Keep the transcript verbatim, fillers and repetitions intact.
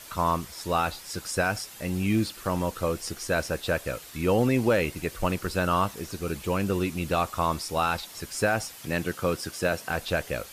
com slash success and use promo code success at checkout. The only way to get twenty percent off is to go to join delete me dot com slash success and enter code success at checkout.